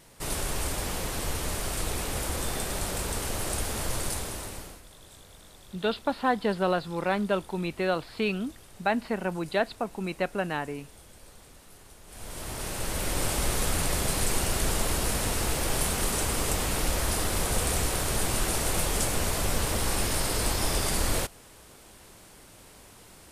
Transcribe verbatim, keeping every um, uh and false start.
Dos passatges de l'esborrany del Comitè dels Cinc van ser rebutjats pel Comitè Plenari.